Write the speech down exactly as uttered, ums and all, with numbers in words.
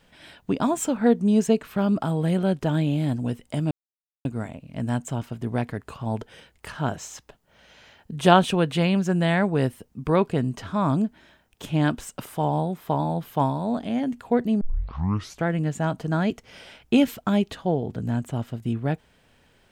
We also heard music from Alayla Diane with Emma Gray, and that's off of the record called Cusp. Joshua James in there with Broken Tongue, Camps Fall, Fall, Fall, and Courtney starting us out tonight, If I Told, and that's off of the record